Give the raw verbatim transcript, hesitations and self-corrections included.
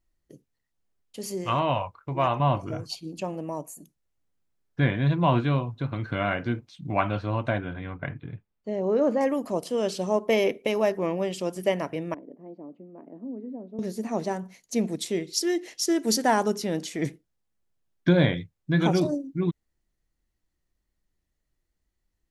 就是哦，科巴的帽子，有形状的帽子。对，那些帽子就就很可爱，就玩的时候戴着很有感觉。对，我有在入口处的时候被被外国人问说这在哪边买的，他也想要去买，然后我就想说，可是他好像进不去，是不是？是不是大家都进得去？对，那个好像入入